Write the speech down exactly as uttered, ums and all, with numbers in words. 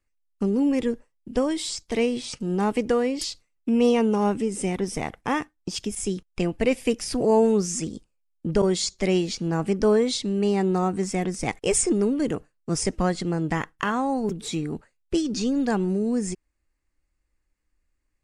o número dois três nove dois, seis nove zero zero. Ah, esqueci, tem o prefixo onze. dois três nove dois, seis nove zero zero. Esse número você pode mandar áudio pedindo a música